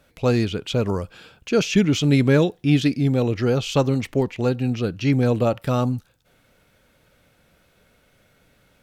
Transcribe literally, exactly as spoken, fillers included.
plays, et cetera. Just shoot us an email, easy email address, southern sports legends at gmail dot com.